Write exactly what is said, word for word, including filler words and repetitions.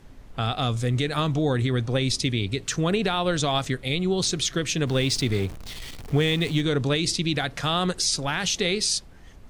uh, of and get on board here with Blaze T V. Get twenty dollars off your annual subscription to Blaze T V when you go to blaze t v dot com slash Deace.